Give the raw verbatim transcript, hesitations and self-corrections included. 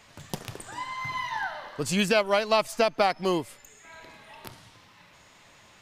Let's use that right-left step back move.